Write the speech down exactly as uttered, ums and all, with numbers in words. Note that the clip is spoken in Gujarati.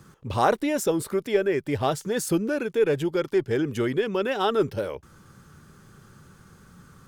ભારતીય સંસ્કૃતિ અને ઇતિહાસને સુંદર રીતે રજૂ કરતી ફિલ્મ જોઈને મને આનંદ થયો.